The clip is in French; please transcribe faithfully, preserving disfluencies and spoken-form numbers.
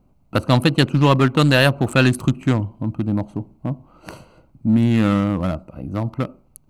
Parce qu'en fait, il y a toujours Ableton derrière pour faire les structures, un peu des morceaux. Hein. Mais euh, voilà, par exemple,